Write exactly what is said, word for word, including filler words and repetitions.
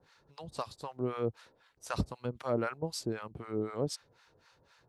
Non, ça ressemble, heu, ça ressemble même pas à l'allemand, c'est un peu ouais, c